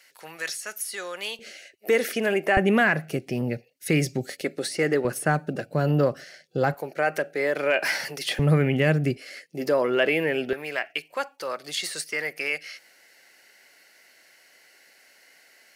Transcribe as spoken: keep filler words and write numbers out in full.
conversazioni per finalità di marketing. Facebook, che possiede WhatsApp da quando l'ha comprata per diciannove miliardi di dollari nel duemilaquattordici, sostiene che